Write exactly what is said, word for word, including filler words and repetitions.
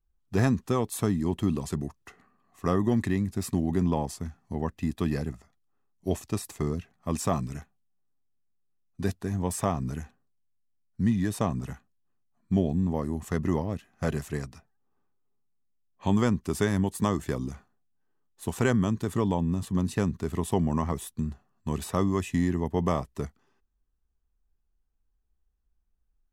Det hendte at Søye tulla seg bort, flaug omkring til snogen la seg og var tid til jerv, oftest før eller senere. Dette var senere, mye senere. Månen var jo februar, herrefred. Han vendte seg mot Snaufjellet, så fremmende fra landet som en kjente fra sommeren og høsten, når sau og kyr var på bete,